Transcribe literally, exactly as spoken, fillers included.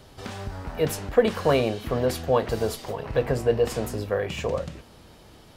It's pretty clean from this point to this point because the distance is very short.